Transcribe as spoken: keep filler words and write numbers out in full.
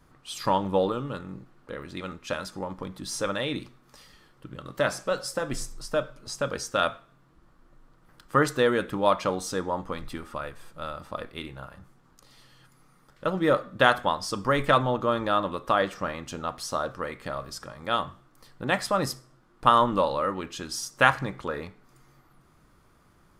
strong volume, and there is even a chance for one point two seven eighty to be on the test. But step by step, step by step. First area to watch, I will say one point two five eighty-nine. That will be a, that one. So breakout model going on of the tight range, and upside breakout is going on. The next one is pound dollar, which is technically